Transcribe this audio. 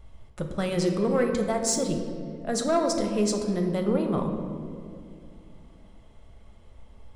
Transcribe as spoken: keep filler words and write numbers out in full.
The play is a glory to that city, as well as to Hazleton and Ben Remo.